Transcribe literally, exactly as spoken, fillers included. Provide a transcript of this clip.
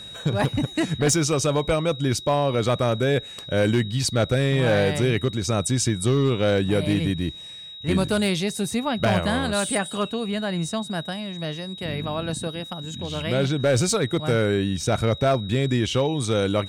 Ouais. Mais c'est ça, ça va permettre les sports. J'entendais euh, le Guy ce matin ouais. euh, dire, écoute, les sentiers, c'est dur. Il euh, y a hey. des... des, des Les motoneigistes aussi vont être ben, contents. Là. Pierre Croteau vient dans l'émission ce matin. J'imagine qu'il va avoir le sourire fendu jusqu'aux oreilles. Ben, c'est ça. Écoute, ouais. euh, ça retarde bien des choses. Euh,